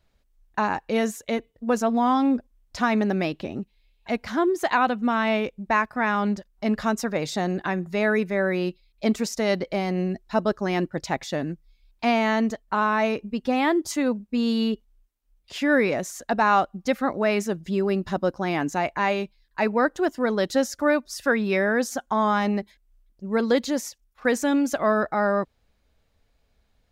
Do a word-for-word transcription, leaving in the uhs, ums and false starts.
uh, is it was a long time in the making. It comes out of my background in conservation. I'm very, very interested in public land protection. And I began to be curious about different ways of viewing public lands. I, I, I worked with religious groups for years on religious prisms or, or